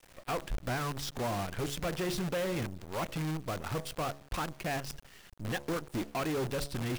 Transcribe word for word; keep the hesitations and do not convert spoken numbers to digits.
Outbound Squad, hosted by Jason Bay and brought to you by the HubSpot Podcast Network, the audio destination